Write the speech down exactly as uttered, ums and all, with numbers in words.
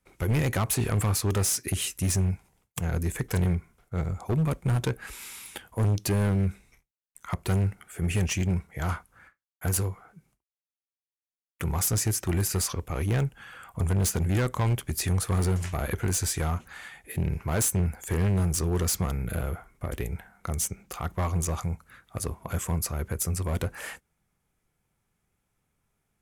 bei mir ergab sich einfach so, dass ich diesen äh, Defekt an dem äh, Home-Button hatte und ähm, habe dann für mich entschieden, ja, also du machst das jetzt, du lässt das reparieren und wenn es dann wiederkommt, beziehungsweise bei Apple ist es ja in meisten Fällen dann so, dass man äh, bei den ganzen tragbaren Sachen, also iPhones, iPads und so weiter,